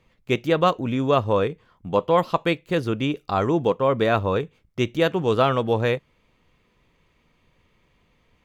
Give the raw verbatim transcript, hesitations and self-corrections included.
কেতিয়াবা উলিওৱা হয়, বতৰ সাপেক্ষে যদি আৰু বতৰ বেয়া হয় তেতিয়াতো বজাৰ নবহে